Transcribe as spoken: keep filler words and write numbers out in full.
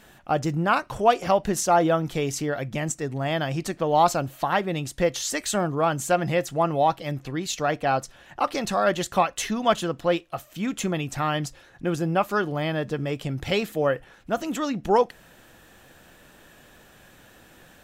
Uh, did not quite help his Cy Young case here against Atlanta. He took the loss on five innings pitched, six earned runs, seven hits, one walk, and three strikeouts. Alcantara just caught too much of the plate a few too many times, and it was enough for Atlanta to make him pay for it. Nothing's really broke.